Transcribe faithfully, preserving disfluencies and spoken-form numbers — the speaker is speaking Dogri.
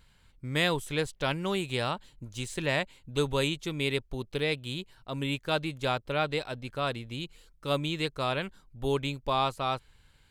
में उसलै सटन्न होई गेआ जिसलै दुबई च मेरे पुत्तरै गी अमरीका दी यात्रा दे अधिकारी दी कमी दे कारण बोर्डिंग पास आस्तै